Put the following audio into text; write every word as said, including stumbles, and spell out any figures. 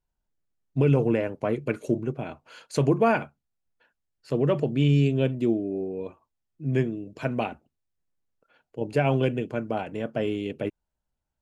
เมื่อลงแรงไปมันคุ้มหรือเปล่าสมมุติว่าสมมุติว่าผมมีเงินอยู่หนึ่งพันบาทผมจะเอาเงินหนึ่งพันบาทเนี้ยไปไป